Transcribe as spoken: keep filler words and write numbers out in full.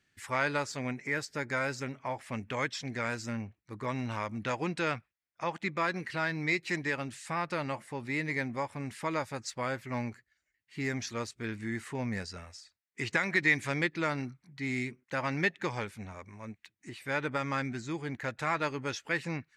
Freilassungen erster Geiseln, auch von deutschen Geiseln, begonnen haben. Darunter auch die beiden kleinen Mädchen, deren Vater noch vor wenigen Wochen voller Verzweiflung hier im Schloss Bellevue vor mir saß. Ich danke den Vermittlern, die daran mitgeholfen haben, und ich werde bei meinem Besuch in Katar darüber sprechen,